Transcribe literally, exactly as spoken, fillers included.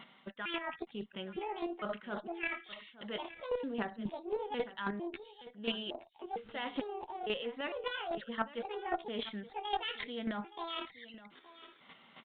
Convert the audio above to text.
We don't have to keep things but because but we have to and the setting is very nice. We have different stations actually enough